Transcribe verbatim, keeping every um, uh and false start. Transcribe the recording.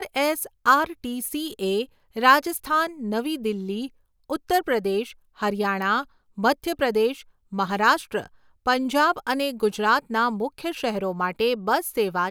આઈઆરએસઆરટીસી એ રાજસ્થાન, નવી દિલ્હી, ઉત્તર પ્રદેશ, હરિયાણા, મધ્ય પ્રદેશ, મહારાષ્ટ્ર, પંજાબ અને ગુજરાતના મુખ્ય શહેરો માટે બસ સેવા